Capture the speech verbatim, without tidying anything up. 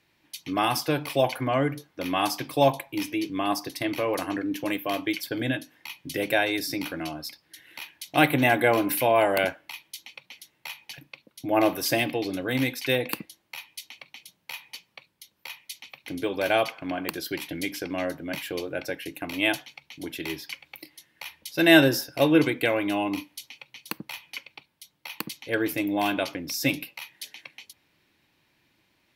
Master clock mode. The master clock is the master tempo at one hundred twenty-five beats per minute. Deck A is synchronized. I can now go and fire a, one of the samples in the remix deck. I can build that up. I might need to switch to mixer mode to make sure that that's actually coming out, which it is. So now there's a little bit going on. Everything lined up in sync.